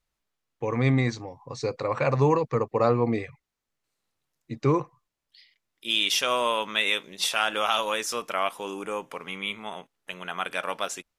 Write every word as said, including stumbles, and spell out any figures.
por mí mismo, o sea, trabajar duro, pero por algo mío. ¿Y tú? Y yo me- ya lo hago eso, trabajo duro por mí mismo, tengo una marca de ropa, así